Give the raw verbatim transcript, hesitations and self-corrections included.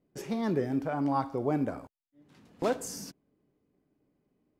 his hand in to unlock the window. Let's